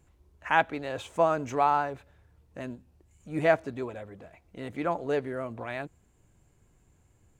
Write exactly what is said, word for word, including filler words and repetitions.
happiness, fun, drive, then you have to do it every day. And if you don't live your own brand,